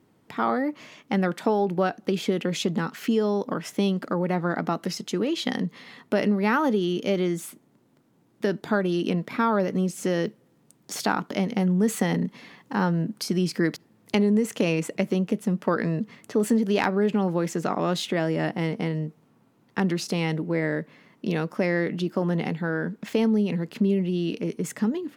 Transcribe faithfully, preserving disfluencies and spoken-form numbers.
power, and they're told what they should or should not feel or think or whatever about their situation. But in reality, it is the party in power that needs to stop and, and listen um, to these groups. And in this case, I think it's important to listen to the Aboriginal voices of Australia and, and understand where, you know, Claire G. Coleman and her family and her community is coming